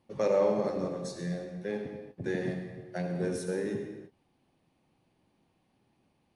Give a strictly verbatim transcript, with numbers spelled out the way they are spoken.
Separado al noroccidente de Anglesey.